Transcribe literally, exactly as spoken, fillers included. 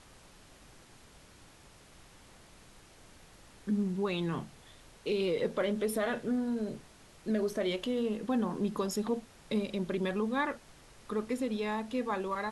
Mm, Bueno, eh, para empezar, mm, me gustaría que, bueno, mi consejo, eh, en primer lugar, creo que sería que evaluara